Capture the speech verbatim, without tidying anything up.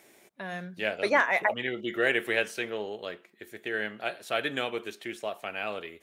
Um, yeah, but yeah, be, I, I mean, it would be great if we had single, like if Ethereum. I, so I didn't know about this two slot finality.